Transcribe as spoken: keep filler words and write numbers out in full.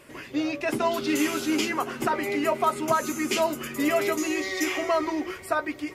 E em questão de rios de rima, sabe que eu faço a divisão. E hoje eu me estico, mano, sabe que